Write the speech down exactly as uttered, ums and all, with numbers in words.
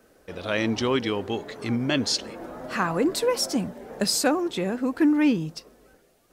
That I enjoyed your book immensely. How interesting. A soldier who can read.